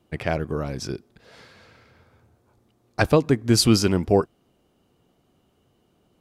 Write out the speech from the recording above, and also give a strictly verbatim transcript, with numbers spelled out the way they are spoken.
I categorize it. I felt like this was an important